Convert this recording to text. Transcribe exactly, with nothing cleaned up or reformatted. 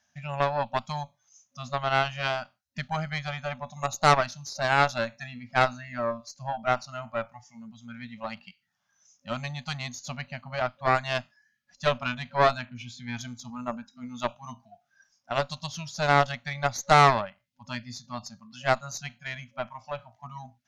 všechno hlavou a patu. To znamená, že ty pohyby, které tady potom nastávají, jsou scénáře, které vycházejí z toho obráceného P profilu nebo z medvědí vlajky. Jo, není to nic, co bych jakoby aktuálně chtěl predikovat, jakože si věřím, co bude na Bitcoinu za půl roku. Ale toto jsou scénáře, které nastávají po tady té situaci, protože já ten swing trading v P profilech obchodu